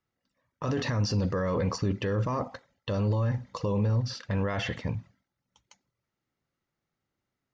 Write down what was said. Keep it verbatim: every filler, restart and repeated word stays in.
Other towns in the borough include Dervock, Dunloy, Clowmills and Rasharkin.